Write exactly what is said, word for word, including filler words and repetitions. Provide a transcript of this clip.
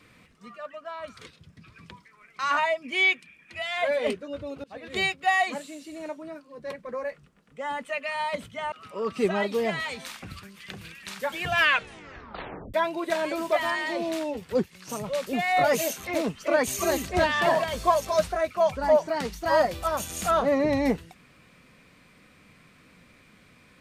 Jik apa guys? A H M Jik. Hey, tunggu tunggu tunggu. Ambil Jik guys. Mari sini sini anak punya tarik padore. Gacha guys, gacha. Oke, mari gue ya. Kilap. Ganggu jangan dulu Bang ganggu. Wih, salah. Oke. Strike, strike, strike, strike. Kok kok strike kok. Strike, strike, strike. Ah, ah. Eh, eh, eh.